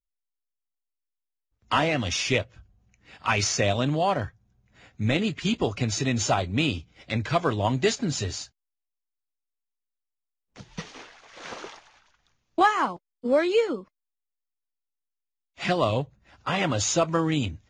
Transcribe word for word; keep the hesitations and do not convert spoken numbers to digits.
I am a ship. I sail in water. Many people can sit inside me and cover long distances. Wow, who are you? Hello, I am a submarine.